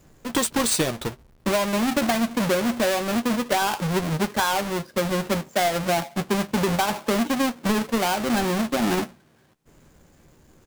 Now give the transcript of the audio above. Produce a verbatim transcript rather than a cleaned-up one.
Quantos por cento? O aumento da incidência, o aumento de, de, de casos que a gente observa e tem sido bastante veiculado na mídia, né?